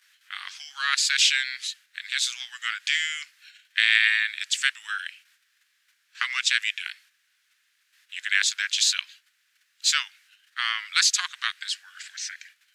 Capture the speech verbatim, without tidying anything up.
uh, hoorah sessions, and this is what we're going to do, and it's February. How much have you done? You can answer that yourself. So, um, let's talk about this word for a second.